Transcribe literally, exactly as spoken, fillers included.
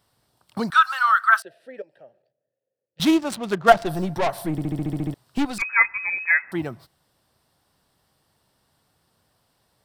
When good men are aggressive, freedom comes. Jesus was aggressive and he brought freedom. He was freedom.